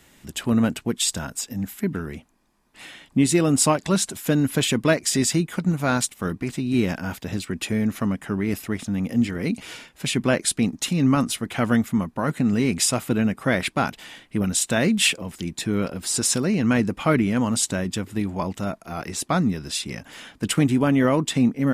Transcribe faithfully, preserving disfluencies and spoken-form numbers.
the tournament which starts in February. New Zealand cyclist Finn Fisher-Black says he couldn't have asked for a better year after his return from a career-threatening injury. Fisher-Black spent ten months recovering from a broken leg suffered in a crash, but he won a stage of the Tour of Sicily and made the podium on a stage of the Vuelta a España this year. The twenty-one-year-old Team